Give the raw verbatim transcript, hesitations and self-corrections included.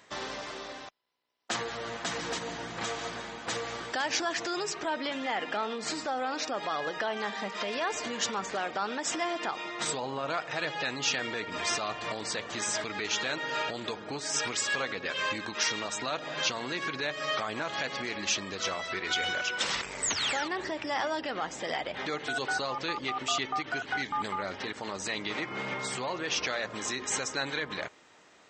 Qarşılaşdığınız problemlər, qanunsuz davranışla bağlı qaynar xəttə yaz, hüquqşünaslardan məsləhət al. Suallara hər həftənin şənbə günü saat on səkkiz sıfır beşdən on doqquz sıfır sıfıra qədər hüquqşünaslar canlı efirdə qaynar xətt verilişində cavab verəcəklər. Qaynar xətlə əlaqə vasitələri dörd yüz otuz altı yetmiş yeddi qırx bir nömrəli telefona zəng edib sual və şikayətinizi səsləndirə bilər.